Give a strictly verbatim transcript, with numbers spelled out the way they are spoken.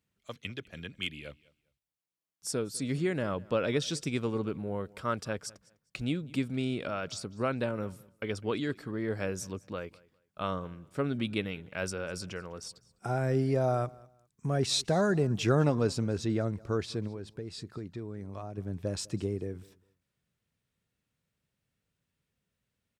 of independent media. So, so you're here now, but I guess just to give a little bit more context, can you give me uh, just a rundown of, I guess, what your career has looked like um, from the beginning as a as a journalist? I uh, my start in journalism as a young person was basically doing a lot of investigative